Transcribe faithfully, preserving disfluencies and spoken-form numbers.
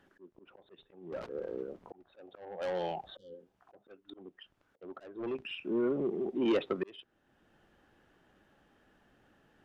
os conceitos têm melhor. Como dissemos, é um, são conceitos únicos, locais únicos, e esta vez